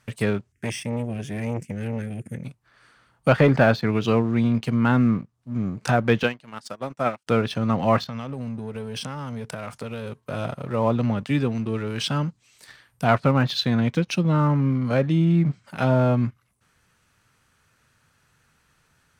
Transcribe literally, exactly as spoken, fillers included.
که بشینی بازی‌های این تیم‌ها رو نگاه کنی و خیلی تاثیرگذار روی این که من تا به جای اینکه مثلا طرفدار چه می‌دونم آرسنال اون دوره بشم یا طرفدار رئال مادرید اون دوره بشم، طرفدار منچستر یونایتد شدم. ولی